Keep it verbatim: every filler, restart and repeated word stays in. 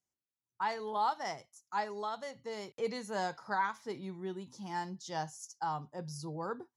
I love it. I love it that it is a craft that you really can just um, absorb